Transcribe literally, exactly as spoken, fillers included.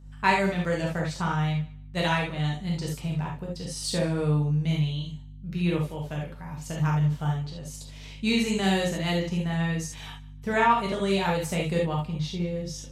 I remember the first time that I went and just came back with just so many beautiful photographs and having fun just using those and editing those. Throughout Italy, I would say good walking shoes